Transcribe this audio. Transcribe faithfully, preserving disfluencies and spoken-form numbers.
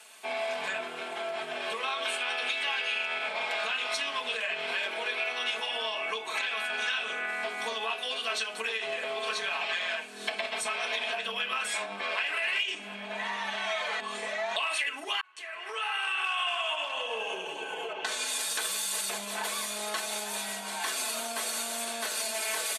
ドラムスからとギターに大注目で、えー、これからの日本をロック界を担うこの若者たちのプレイで僕たちが、えー、下がってみたいと思います。Are you ready? Okay, rock and roll!